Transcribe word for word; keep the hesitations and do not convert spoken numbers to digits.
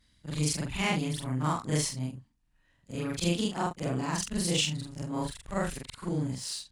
But his companions were not listening. They were taking up their last positions with the most perfect coolness.